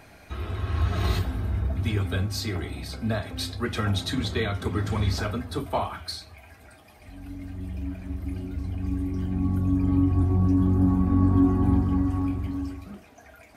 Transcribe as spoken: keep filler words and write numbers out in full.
The event series, Next, returns Tuesday, October twenty-seventh to Fox.